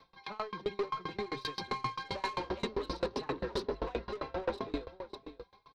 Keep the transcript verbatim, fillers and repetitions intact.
Atari Video Computer System.